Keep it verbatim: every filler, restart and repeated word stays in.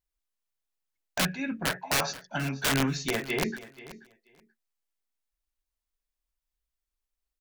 Ydy'r brecwast yn gynwysiedig?